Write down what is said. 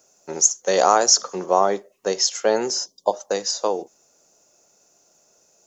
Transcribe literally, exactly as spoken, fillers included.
Their eyes conveyed the strength of their soul.